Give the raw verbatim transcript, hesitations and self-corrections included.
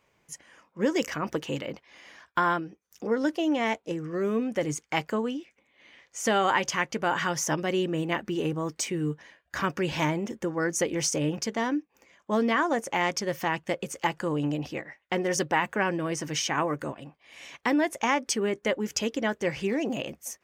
really complicated. Um, we're looking at a room that is echoey. So I talked about how somebody may not be able to comprehend the words that you're saying to them. Well, now let's add to the fact that it's echoing in here and there's a background noise of a shower going. And let's add to it that we've taken out their hearing aids.